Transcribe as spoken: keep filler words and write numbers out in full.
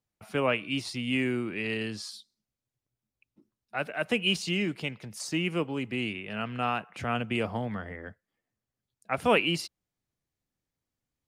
I feel like E C U is I, th- I think E C U can conceivably be, and I'm not trying to be a homer here. I feel like E C U